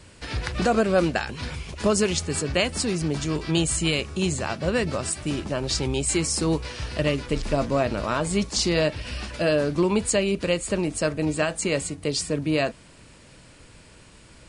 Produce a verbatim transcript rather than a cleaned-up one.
Dobar vam dan. Pozorište za decu između misije i zabave. Gosti današnje emisije su rediteljka Bojana Lazić, glumica i predstavnica organizacije Asitež Srbija.